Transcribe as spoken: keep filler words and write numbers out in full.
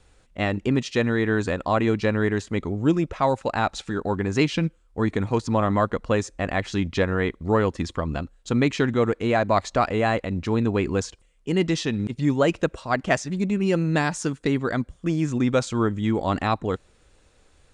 and image generators and audio generators to make really powerful apps for your organization, or you can host them on our marketplace and actually generate royalties from them. So make sure to go to A I box dot A I and join the waitlist. In addition, if you like the podcast, if you could do me a massive favor and please leave us a review on Apple or